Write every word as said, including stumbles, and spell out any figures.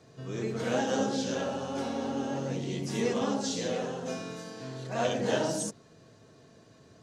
Вы продолжаете молчать, когда